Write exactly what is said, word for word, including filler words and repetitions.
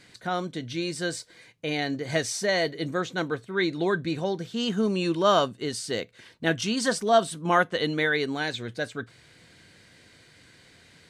come to Jesus and has said in verse number three, Lord, behold, he whom you love is sick. Now, Jesus loves Martha and Mary and Lazarus. That's